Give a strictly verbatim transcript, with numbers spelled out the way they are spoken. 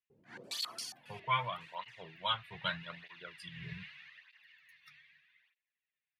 土瓜灣港豪灣附近有無幼稚園？